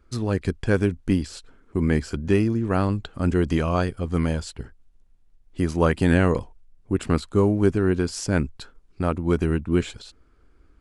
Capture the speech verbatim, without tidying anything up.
is like a tethered beast who makes a daily round under the eye of the master. He is like an arrow, which must go whither it is sent, not whither it wishes.